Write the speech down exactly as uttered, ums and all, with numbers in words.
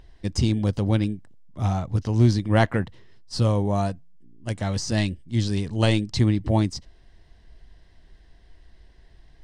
a team with a winning, uh, with a losing record. So, uh, like I was saying, usually laying too many points